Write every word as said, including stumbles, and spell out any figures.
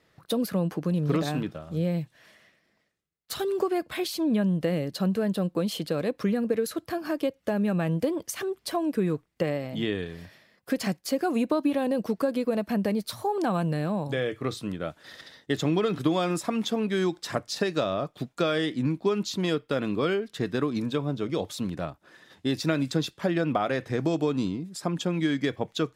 걱정스러운 부분입니다. 그렇습니다. 예. 천구백팔십 년대 전두환 정권 시절에 불량배를 소탕하겠다며 만든 삼청교육대. 예. 그 자체가 위법이라는 국가기관의 판단이 처음 나왔네요. 네, 그렇습니다. 예, 정부는 그동안 삼청교육 자체가 국가의 인권 침해였다는 걸 제대로 인정한 적이 없습니다. 예, 지난 이천십팔 년 말에 대법원이 삼청교육의 법적